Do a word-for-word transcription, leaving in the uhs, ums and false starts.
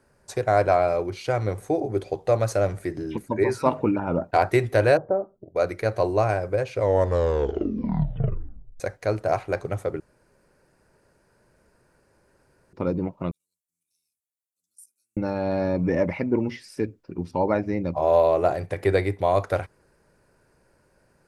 تصير على وشها من فوق، وبتحطها مثلا في حط الفريزر البصار كلها بقى. ساعتين ثلاثة، وبعد كده طلعها يا باشا، وانا سكلت احلى كنافة بال... الطريقه دي ممكن. انا ب- بحب رموش الست وصوابع زينب. اه لا، انت كده جيت مع اكتر.